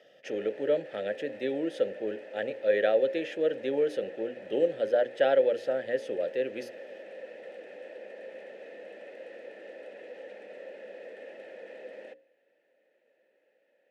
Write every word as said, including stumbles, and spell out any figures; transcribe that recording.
चोलपुरम हांगाचें देवूळ संकुल आनी ऐरावतेश्वर देवळ संकुल दोन हजार चार वर्सा हे सुवातेर विस्त